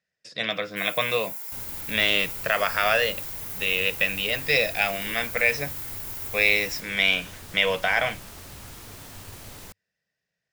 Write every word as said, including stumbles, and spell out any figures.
En lo personal, cuando me trabajaba de, de dependiente a una empresa, pues me, me botaron.